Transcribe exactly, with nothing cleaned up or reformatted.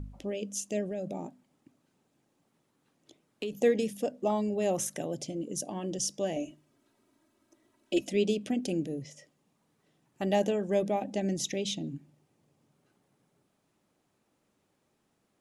operates their robot. A thirty-foot-long whale skeleton is on display. A three D printing booth. Another robot demonstration.